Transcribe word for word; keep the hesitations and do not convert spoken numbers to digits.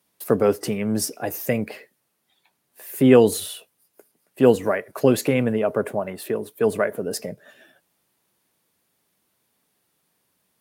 for both teams, I think feels feels right. A close game in the upper twenties feels feels right for this game.